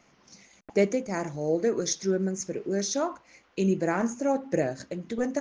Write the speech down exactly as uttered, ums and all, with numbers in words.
Dit het herhaalde oorstromings veroorsaak en die Brandstraatbrug in twintig